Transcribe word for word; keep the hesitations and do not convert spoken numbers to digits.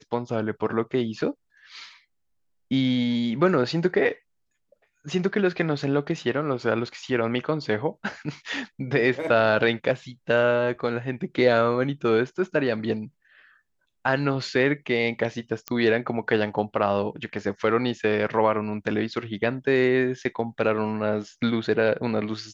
responsable por lo que hizo. Y bueno, siento que, siento que los que no se enloquecieron, o sea, los que hicieron mi consejo de estar en casita con la gente que aman y todo esto, estarían bien. A no ser que en casita estuvieran como que hayan comprado, yo que sé, fueron y se robaron un televisor gigante, se compraron unas luceras, unas luces